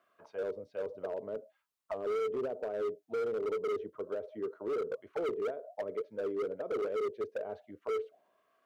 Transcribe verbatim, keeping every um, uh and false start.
sales and sales development. Uh, we'll do that by learning a little bit as you progress through your career. But before we do that, I want to get to know you in another way, which is to ask you first,